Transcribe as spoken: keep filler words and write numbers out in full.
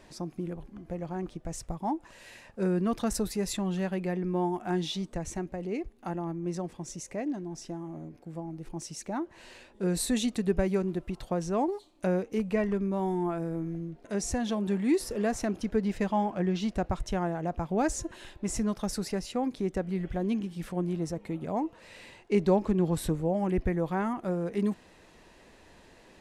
soixante mille pèlerins qui passent par an. Euh, notre association gère également un gîte à Saint-Palais, à la maison franciscaine, un ancien euh, couvent des franciscains. Euh, ce gîte de Bayonne depuis trois ans. Euh, également euh, Saint-Jean-de-Luz. Là, c'est un petit peu différent. Le gîte appartient à la paroisse, mais c'est notre association qui établit le planning et qui fournit les accueillants. Et donc, nous recevons les pèlerins euh, et nous